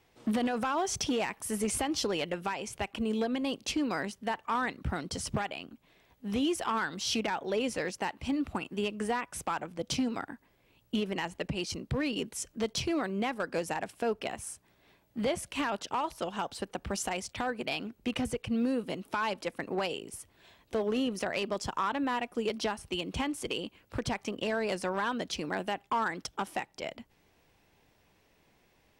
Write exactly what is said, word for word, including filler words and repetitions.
The Novalis T X is essentially a device that can eliminate tumors that aren't prone to spreading. These arms shoot out lasers that pinpoint the exact spot of the tumor. Even as the patient breathes, the tumor never goes out of focus. This couch also helps with the precise targeting because it can move in five different ways. The leaves are able to automatically adjust the intensity, protecting areas around the tumor that aren't affected.